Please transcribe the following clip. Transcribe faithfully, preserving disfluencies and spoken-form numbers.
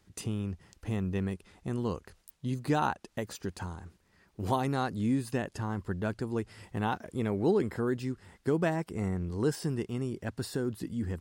nineteen pandemic. And look, you've got extra time. Why not use that time productively? And I, you know, we'll encourage you, go back and listen to any episodes that you have